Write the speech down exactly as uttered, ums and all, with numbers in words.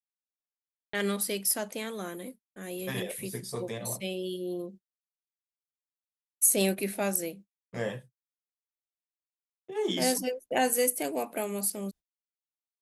A não ser que só tenha lá, né? Aí a É, gente você fica que um só pouco tem lá. sem, sem o que fazer. É, é Mas Às isso. vezes, às vezes tem alguma promoção.